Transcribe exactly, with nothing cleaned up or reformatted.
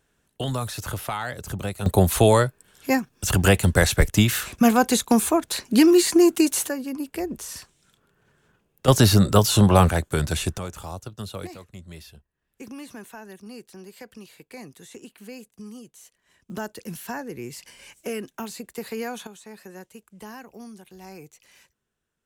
Ondanks het gevaar, het gebrek aan comfort, ja. het gebrek aan perspectief. Maar wat is comfort? Je mist niet iets dat je niet kent. Dat is een, dat is een belangrijk punt. Als je het ooit gehad hebt, dan zou je nee. het ook niet missen. Ik mis mijn vader niet en ik heb niet gekend. Dus ik weet niet wat een vader is. En als ik tegen jou zou zeggen dat ik daaronder lijd,